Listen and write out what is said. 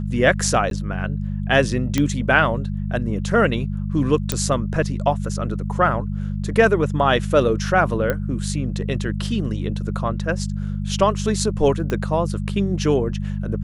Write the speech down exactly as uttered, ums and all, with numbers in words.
the exciseman, as in duty bound, and the attorney, who looked to some petty office under the crown, together with my fellow traveller, who seemed to enter keenly into the contest, staunchly supported the cause of King George and the